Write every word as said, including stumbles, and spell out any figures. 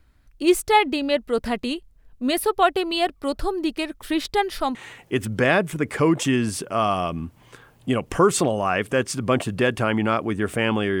Easter ডিমের প্রথাটি মেসোপটেমিয়ার প্রথম দিকের খ্রিস্টান সম্প্রদায়। It's bad for the coach's, um, you know, personal life. That's a bunch of dead time. You're not with your family or